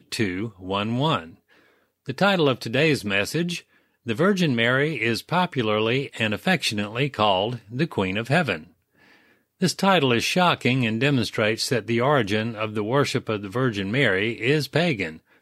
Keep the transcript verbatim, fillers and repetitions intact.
two one one. The title of today's message, The Virgin Mary is popularly and affectionately called the Queen of Heaven. This title is shocking and demonstrates that the origin of the worship of the Virgin Mary is pagan,